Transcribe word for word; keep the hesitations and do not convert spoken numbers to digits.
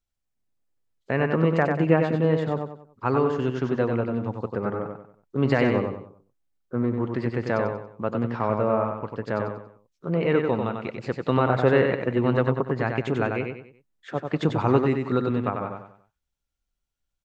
তাই না? তুমি চারদিকে আসলে সব ভালো সুযোগ সুবিধাগুলো তুমি ভোগ করতে পারবে। তুমি যাই বলো, তুমি ঘুরতে যেতে চাও বা তুমি খাওয়া দাওয়া করতে চাও, মানে এরকম আর কি। সে তোমার আসলে একটা জীবনযাপন করতে যা কিছু লাগে সবকিছু ভালো দিকগুলো তুমি পাবা।